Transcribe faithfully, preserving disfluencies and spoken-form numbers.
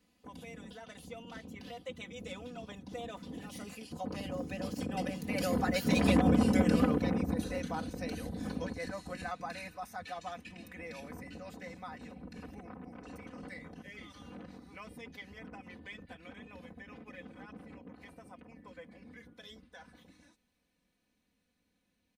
Pero es la versión machirrete que vi de un noventero. No soy hip hopero, pero si noventero, parece que no me entero lo que dice este parcero. Oye, loco, en la pared vas a acabar tú, creo. Es el dos de mayo. Pum, pum, tiroteo. Ey, no sé qué mierda me inventas. No eres noventero por el rap, sino porque estás a punto de cumplir treinta.